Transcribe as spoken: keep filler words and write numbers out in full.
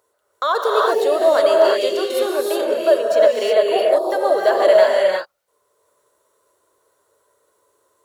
ఆధునిక జూడో అనేది జుజుట్సు నుండి ఉద్భవించిన క్రీడకు ఉత్తమ ఉదాహరణ.